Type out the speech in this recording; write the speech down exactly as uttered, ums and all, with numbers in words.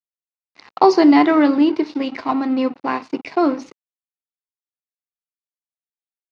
Also, another relatively common neoplastic cause